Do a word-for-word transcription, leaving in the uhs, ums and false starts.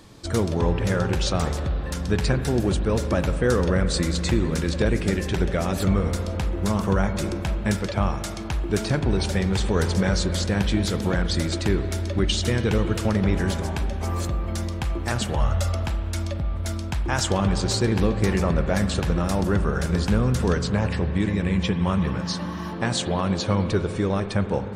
UNESCO World Heritage Site. The temple was built by the pharaoh Ramses the Second and is dedicated to the gods Amun, Ra, Parakti, and Ptah. The temple is famous for its massive statues of Ramses the Second, which stand at over twenty meters tall. Aswan. Aswan is a city located on the banks of the Nile River and is known for its natural beauty and ancient monuments. Aswan is home to the Philae Temple,